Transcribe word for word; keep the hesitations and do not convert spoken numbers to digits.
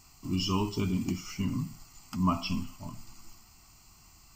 resulted in a film, Matching Fun.